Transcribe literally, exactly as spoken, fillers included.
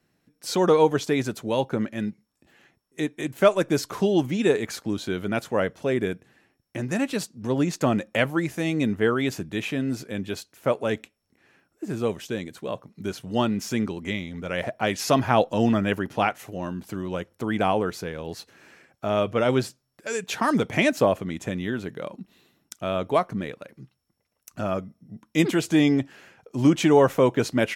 sort of overstays its welcome, and it, it felt like this cool Vita exclusive, and that's where I played it. And then it just released on everything in various editions, and just felt like this is overstaying its welcome. This one single game that I I somehow own on every platform through like three dollar sales. Uh, but I was, it charmed the pants off of me ten years ago. Uh, Guacamelee. Uh, interesting luchador-focused